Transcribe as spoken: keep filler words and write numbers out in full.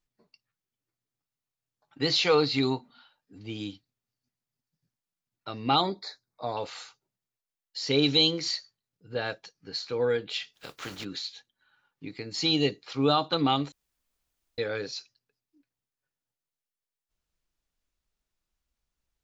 This shows you the amount of savings that the storage produced. You can see that throughout the month, there is